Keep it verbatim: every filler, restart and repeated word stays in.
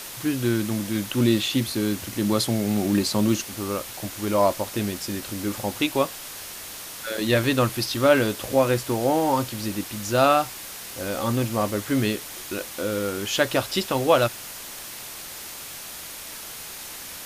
plus de, donc, de tous les chips, euh, toutes les boissons ou les sandwichs qu'on peut, qu'on pouvait leur apporter, mais c'est des trucs de franc prix, quoi. Il euh, y avait dans le festival euh, trois restaurants, un qui faisait des pizzas, euh, un autre, je me rappelle plus, mais euh, chaque artiste, en gros, à la